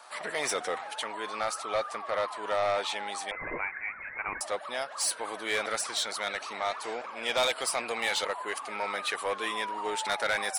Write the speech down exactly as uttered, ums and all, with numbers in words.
Organizator. W ciągu jedenastu lat temperatura Ziemi zwiększyła stopnia, spowoduje drastyczne zmiany klimatu. Niedaleko Sandomierza brakuje w tym momencie wody i niedługo już na terenie